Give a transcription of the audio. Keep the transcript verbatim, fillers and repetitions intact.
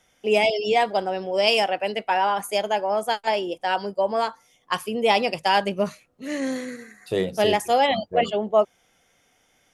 calidad de vida cuando me mudé y de repente pagaba cierta cosa y estaba muy cómoda, a fin de año que estaba tipo sí, con sí, la soga en el cuello un poco.